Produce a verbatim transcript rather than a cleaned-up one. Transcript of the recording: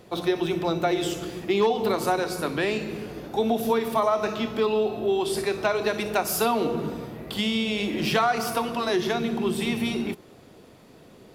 Nós queremos implantar isso em outras áreas também, como foi falado aqui pelo o secretário de Habitação, que já estão planejando inclusive